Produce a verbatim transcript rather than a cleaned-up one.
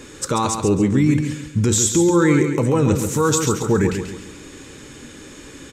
Gospel, we read the story of one of the first recorded